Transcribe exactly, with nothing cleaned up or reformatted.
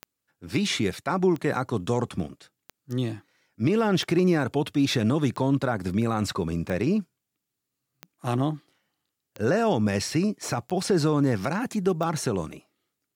Vyššie v tabuľke ako Dortmund. Nie. Milan Škriniar podpíše nový kontrakt v milánskom Interi. Áno. Leo Messi sa po sezóne vráti do Barcelony.